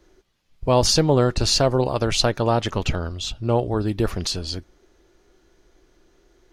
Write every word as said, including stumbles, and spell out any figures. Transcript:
While similar to several other psychological terms, noteworthy differences exist.